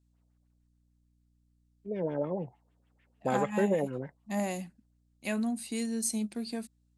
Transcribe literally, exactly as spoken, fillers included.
Não, mas vai fervendo, né? É, eu não fiz assim porque eu